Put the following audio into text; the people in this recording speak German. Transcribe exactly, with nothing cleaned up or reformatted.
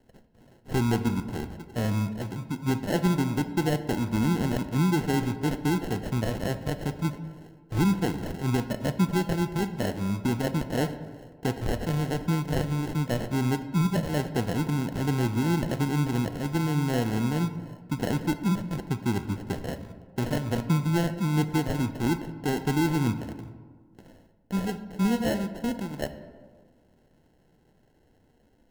für Mobilität. Ähm, also wir treffen den Wettbewerb der Ideen und am Ende soll sich das durchsetzen, dass es tatsächlich sinnvoll ist. Und wir werden Pluralität werden. Wir werden auch der Tatsache Rechnung tragen müssen, dass wir nicht überall auf der Welt in allen Regionen, auch in unseren eigenen Ländern, die gleiche Infrastruktur durchführen. Deshalb werden wir eine Pluralität der, der Lösungen sein. Diese Pluralität